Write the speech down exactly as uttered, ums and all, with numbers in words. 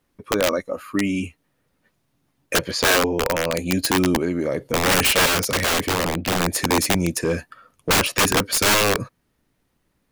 put out like a free episode on like YouTube. It'd be like the one shot. It's like, hey, if you want to get into this, you need to watch this episode.